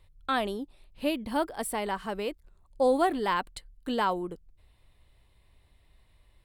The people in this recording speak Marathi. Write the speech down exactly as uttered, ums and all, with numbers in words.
आणि हे ढग असायला हवेत ओव्हरलॅप्ड क्लाऊड.